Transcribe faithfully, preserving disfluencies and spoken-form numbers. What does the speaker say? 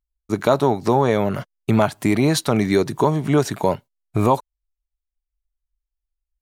δέκατο όγδοο αιώνα. Οι μαρτυρίες των ιδιωτικών βιβλιοθηκών.